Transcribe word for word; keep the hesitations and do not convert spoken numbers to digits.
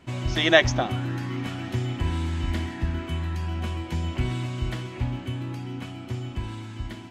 See you next time.